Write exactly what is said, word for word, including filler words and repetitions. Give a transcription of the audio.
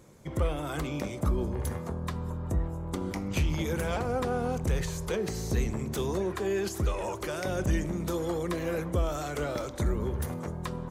Panico, gira la testa e sento che sto cadendo nel baratro.